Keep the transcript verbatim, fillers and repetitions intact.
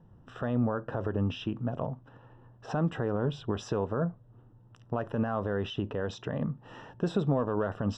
framework covered in sheet metal. Some trailers were silver, like the now very chic Airstream. This was more of a reference